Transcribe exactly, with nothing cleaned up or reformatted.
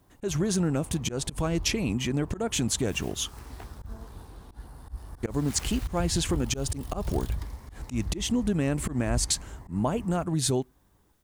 has risen enough to justify a change in their production schedules. Governments keep prices from adjusting upward. The additional demand for masks might not result